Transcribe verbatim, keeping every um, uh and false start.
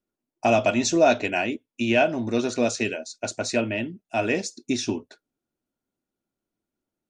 A la península de Kenai hi ha nombroses glaceres, especialment a l'est i sud.